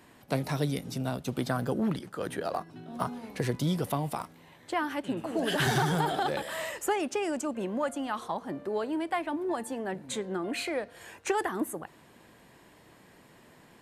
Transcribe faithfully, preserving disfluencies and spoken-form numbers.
但是它和眼睛呢就被这样一个物理隔绝了啊，这是第一个方法。这样还挺酷的，对，所以这个就比墨镜要好很多，因为戴上墨镜呢，只能是遮挡紫外。